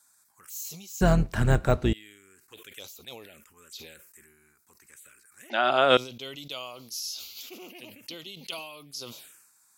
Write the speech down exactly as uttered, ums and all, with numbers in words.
ほら、清水さん田中というポッドキャストね、俺らの友達がやってるポッドキャストあるじゃない？ああ、The Dirty Dogs. The Dirty Dogs of